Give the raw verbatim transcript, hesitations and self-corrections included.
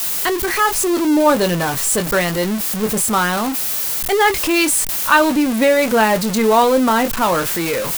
"And perhaps a little more than enough," said Brandon, with a smile. "In that case, I will be very glad to do all in my power for you."